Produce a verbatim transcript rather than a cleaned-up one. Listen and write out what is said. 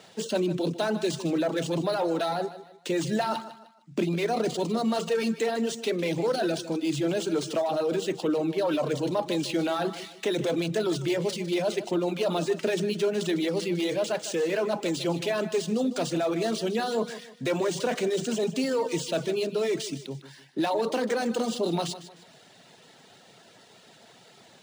tan importantes como la reforma laboral, que es la primera reforma en más de veinte años que mejora las condiciones de los trabajadores de Colombia, o la reforma pensional que le permite a los viejos y viejas de Colombia, a más de tres millones de viejos y viejas, acceder a una pensión que antes nunca se la habrían soñado, demuestra que en este sentido está teniendo éxito. La otra gran transformación